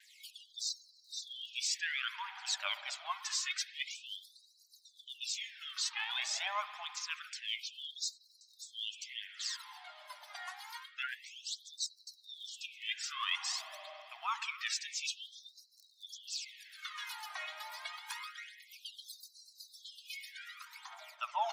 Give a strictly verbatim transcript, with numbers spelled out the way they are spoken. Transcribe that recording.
The stereo microscope is one to six point four. The Zuhner scale is zero point seven two. Sides. The working distance is one. The volume